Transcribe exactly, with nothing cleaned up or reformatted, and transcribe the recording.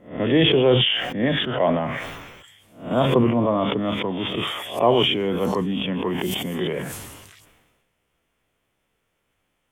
Dzieje się rzecz niesłychana. Miasto wygląda na to, miasto Augustów stało się zakładnikiem politycznej gry.